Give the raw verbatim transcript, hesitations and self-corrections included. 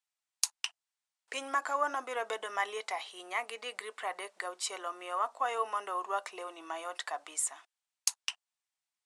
Piny ma kawuono biro bedo maliet ahinya gi digri pradek gi auchiel, omiyo wakwayou mondo urwak lewni mayot kabisa.